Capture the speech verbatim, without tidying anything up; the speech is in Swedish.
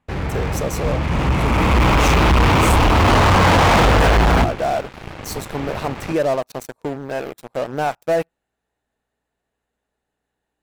tips, alltså där som kommer hantera alla transaktioner och liksom nätverk